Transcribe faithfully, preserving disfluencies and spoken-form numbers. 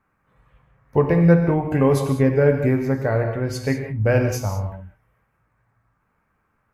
Putting the two close together gives a characteristic bell sound.